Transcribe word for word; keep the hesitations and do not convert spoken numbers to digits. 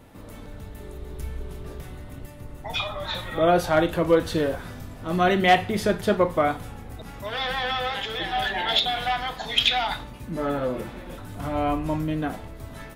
બસ સારી ખબર છે. અમારી મેટ ટી શર્ટ છે પપ્પા. બરાબર. હા મમ્મીના